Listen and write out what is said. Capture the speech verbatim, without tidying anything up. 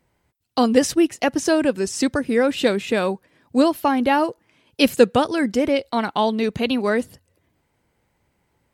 On this week's episode of the Superhero Show Show, we'll find out if the butler did it on an all-new Pennyworth,